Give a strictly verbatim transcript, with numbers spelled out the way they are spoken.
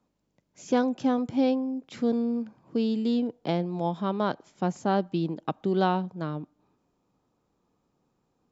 Seah Kian Peng Choo Hwee Lim and Muhamad Faisal bin Abdul